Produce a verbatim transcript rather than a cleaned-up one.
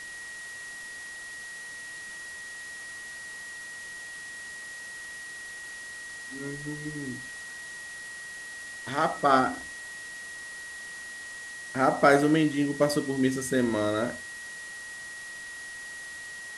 Hum, rapaz, rapaz, o mendigo passou por mim essa semana.